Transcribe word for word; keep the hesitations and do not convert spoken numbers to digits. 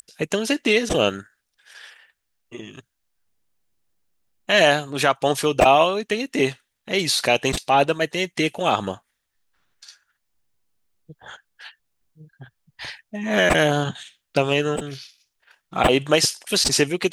Aí tem uns E Tês, mano. E- É, no Japão feudal e tem E Tê. É isso, cara. Tem espada, mas tem E Tê com arma. É, também não. Aí, mas, tipo assim, você viu que